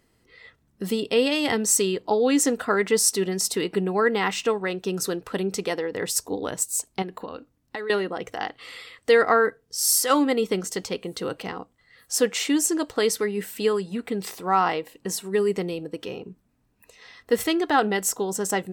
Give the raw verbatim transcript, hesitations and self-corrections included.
The A A M C always encourages students to ignore national rankings when putting together their school lists, end quote. I really like that. There are so many things to take into account, so choosing a place where you feel you can thrive is really the name of the game. The thing about med schools, as I've